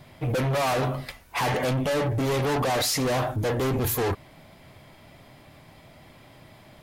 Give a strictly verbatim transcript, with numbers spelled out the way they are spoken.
Bengal had entered Diego Garcia the day before.